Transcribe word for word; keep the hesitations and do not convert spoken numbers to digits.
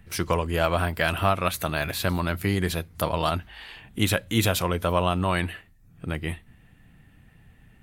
psykologiaa vähänkään harrastaneille semmoinen fiilis, että tavallaan isä, isäs oli tavallaan noin jotenkin